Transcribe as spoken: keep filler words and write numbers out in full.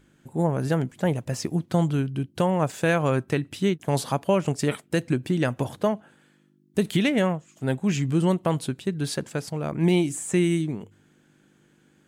Du coup, on va se dire, mais putain, il a passé autant de, de temps à faire euh, tel pied quand on se rapproche. Donc, c'est-à-dire que peut-être le pied, il est important. Peut-être qu'il est, hein. D'un coup, j'ai eu besoin de peindre ce pied de cette façon-là. Mais c'est...